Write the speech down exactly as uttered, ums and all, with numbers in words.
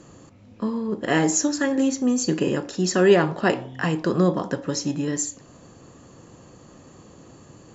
oh uh so sign list means you get your key sorry I'm quite I don't know about the procedures